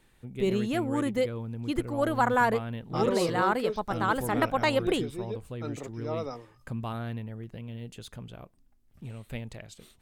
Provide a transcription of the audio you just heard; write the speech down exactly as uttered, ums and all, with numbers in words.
பெரிய ஊர் இது, இதுக்கு ஒரு வரலாறு. ஊர்ல எல்லாரும் எப்ப பார்த்தாலும் சண்டை போட்டா எப்படி? Combine and everything, and it just comes out, you know, fantastic.